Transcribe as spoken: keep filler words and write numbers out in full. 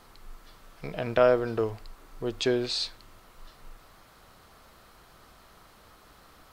an entire window which is